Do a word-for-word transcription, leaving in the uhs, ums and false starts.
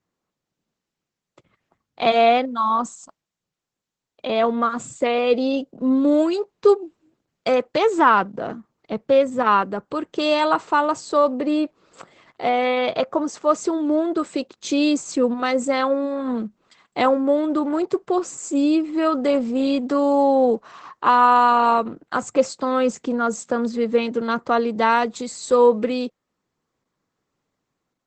É, nossa, é uma série muito é, pesada. É pesada, porque ela fala sobre. É, é como se fosse um mundo fictício, mas é um, é um mundo muito possível devido a- às questões que nós estamos vivendo na atualidade sobre.